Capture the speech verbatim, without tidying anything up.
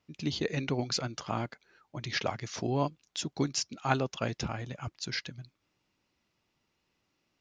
mündliche Änderungsantrag und ich schlage vor, zugunsten aller drei Teile abzustimmen.